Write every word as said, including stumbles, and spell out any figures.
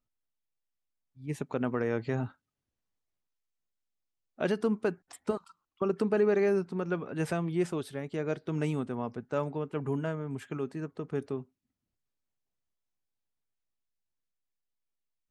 ये सब करना पड़ेगा क्या? अच्छा तुम पे, तो मतलब तुम पहली बार गए तो मतलब जैसे हम ये सोच रहे हैं कि अगर तुम नहीं होते वहां पे तब हमको मतलब ढूंढना में मुश्किल होती तब तो फिर तो।